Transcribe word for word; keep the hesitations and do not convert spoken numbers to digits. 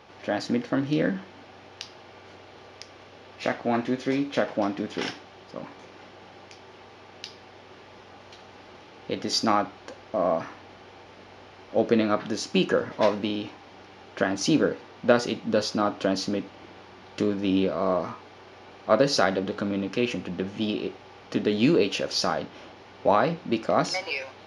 transmit from here. Check one, two, three, check one, two, three. So it is not uh, opening up the speaker of the transceiver. Thus, it does not transmit to the uh, other side of the communication, to the V, to the U H F side. Why? Because menu.